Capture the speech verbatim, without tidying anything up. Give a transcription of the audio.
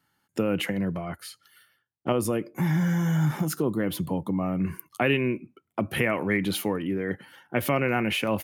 the trainer box. I was like, eh, let's go grab some Pokemon. I didn't pay outrageous for it either. I found it on a shelf